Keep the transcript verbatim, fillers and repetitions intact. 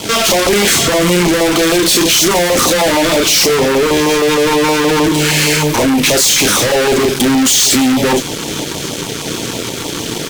تاریخم واقع تکرار خواهد شد. آن کس که خواب دوستی با